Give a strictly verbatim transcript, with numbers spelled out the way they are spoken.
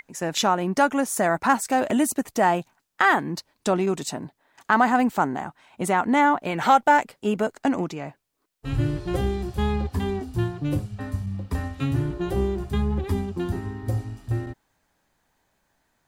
of Charlene Douglas, Sarah Pascoe, Elizabeth Day and Dolly Alderton. Am I Having Fun Now? Is out now in hardback, ebook and audio.